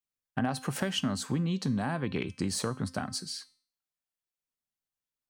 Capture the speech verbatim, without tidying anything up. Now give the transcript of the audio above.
And as professionals, we need to navigate these circumstances.